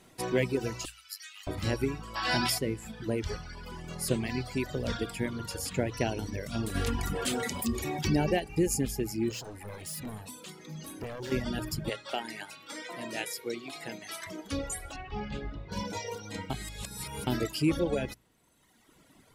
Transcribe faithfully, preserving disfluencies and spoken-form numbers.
regular jobs, heavy, unsafe labor. So many people are determined to strike out on their own. Now that business is usually very small, barely enough to get by on, and that's where you come in. On the Kiva website,